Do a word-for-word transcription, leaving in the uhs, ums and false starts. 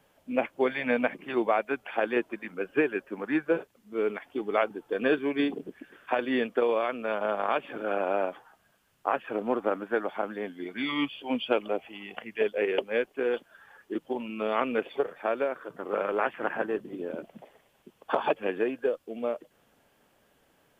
نحكوا علينا نحكيو بعدد حالات اللي مازالت مريضة، نحكيو بالعدد التنازلي. حاليا توا عندنا عشرة عشرة مرضى مازالوا حاملين الفيروس، وإن شاء الله في خلال أيامات يكون عندنا صفر حالة، خاطر العشرة حالات هي صحتها جيدة وما